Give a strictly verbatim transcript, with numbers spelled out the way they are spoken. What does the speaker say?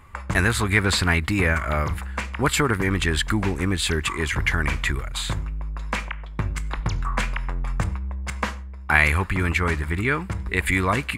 And this will give us an idea of what sort of images Google Image Search is returning to us. I hope you enjoyed the video. If you like,